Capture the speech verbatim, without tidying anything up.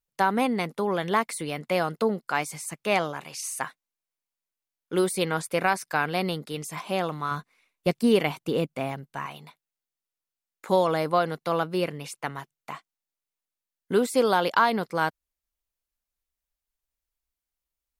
mennen tullen läksyjen teon tunkkaisessa kellarissa. Lucy nosti raskaan leninkinsä helmaa ja kiirehti eteenpäin. Paul ei voinut olla virnistämättä. Lucylla oli ainutlaatuinen